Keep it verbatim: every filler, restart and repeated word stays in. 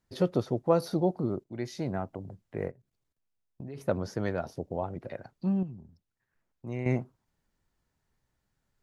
ちょっとそこはすごく嬉しいなと思って、できた娘だ、そこは、みたいな。うん。ねえ。